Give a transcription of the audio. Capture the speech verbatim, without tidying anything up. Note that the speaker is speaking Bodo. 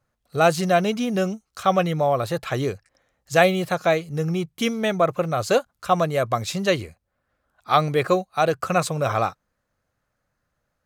लाजिनानै दि नों खामानि मावालासे थायो, जायनि थाखाय नोंनि टिम मेम्बारफोरनासो खामानिया बांसिन जायो। आं बेखौ आरो खोनासंनो हाला!